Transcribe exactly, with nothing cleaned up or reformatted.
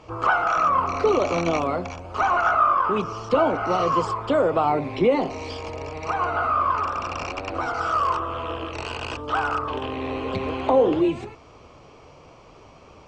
Cool it, Lenore. We don't want to disturb our guests. Oh, we've